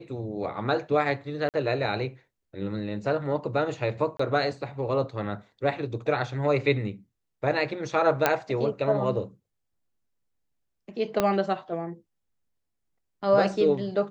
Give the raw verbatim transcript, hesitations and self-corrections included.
وعملت واحد اتنين تلاته اللي قال لي عليه. الانسان في مواقف بقى مش هيفكر بقى ايه الصح والغلط، هو انا رايح للدكتور عشان هو يفيدني، فانا اكيد مش هعرف بقى افتي واقول اكيد كلام طبعا. غلط. اكيد طبعا، ده صح طبعا. هو بس اكيد و... الدكتور